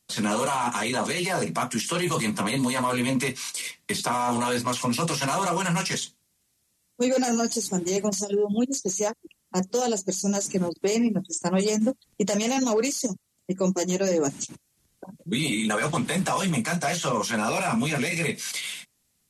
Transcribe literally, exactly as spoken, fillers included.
Senadora Aída Bella, del Pacto Histórico, quien también muy amablemente está una vez más con nosotros. Senadora, buenas noches. Muy buenas noches, Juan Diego. Un saludo muy especial a todas las personas que nos ven y nos están oyendo, y también a Mauricio, mi compañero de debate. Uy, la veo contenta hoy, me encanta eso, senadora, muy alegre.